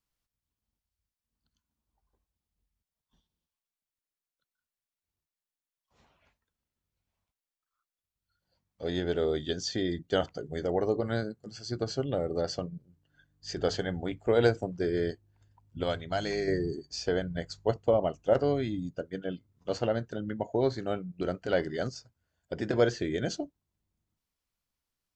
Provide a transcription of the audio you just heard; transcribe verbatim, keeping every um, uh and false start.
Oye, pero yo en sí, yo no estoy muy de acuerdo con, e- con esa situación, la verdad son situaciones muy crueles donde los animales se ven expuestos a maltrato y también el, no solamente en el mismo juego, sino en- durante la crianza. ¿A ti te parece bien eso?